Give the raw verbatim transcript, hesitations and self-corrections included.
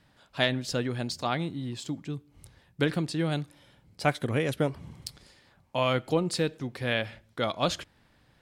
har jeg inviteret Johan Strange i studiet. Velkommen til, Johan. Tak skal du have, Asbjørn. Og grunden til, at du kan gøre os